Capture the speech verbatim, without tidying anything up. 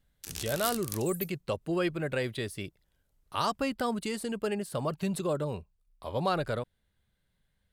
జనాలు రోడ్డుకి తప్పు వైపున డ్రైవ్ చేసి, ఆపై తాము చేసిన పనిని సమర్థించుకోవడం అవమానకరం.